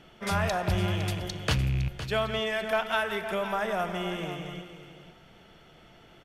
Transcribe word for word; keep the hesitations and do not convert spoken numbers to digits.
Miami, Jamaica, Alico, Miami.